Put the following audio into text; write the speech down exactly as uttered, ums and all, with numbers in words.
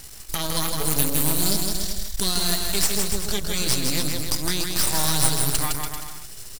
a lot more than normal, but it's for good reason. We have great causes.